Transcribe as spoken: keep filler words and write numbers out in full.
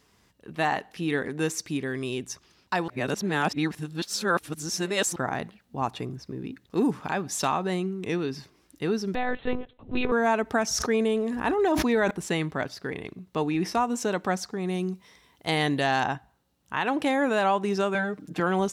that Peter, this Peter needs. I will get this mouse here with the surface of this cried watching this movie. Ooh, I was sobbing. It was it was embarrassing. We were at a press screening. I don't know if we were at the same press screening, but we saw this at a press screening, and uh, I don't care that all these other journalists